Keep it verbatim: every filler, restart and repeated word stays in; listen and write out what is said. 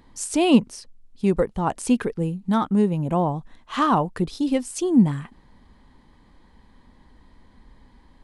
Saints! Hubert thought secretly, not moving at all. How could he have seen that?